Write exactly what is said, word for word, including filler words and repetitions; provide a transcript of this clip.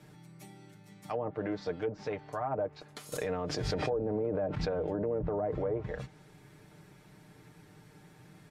I want to produce a good, safe product. You know, it's, it's important to me that uh, we're doing it the right way here.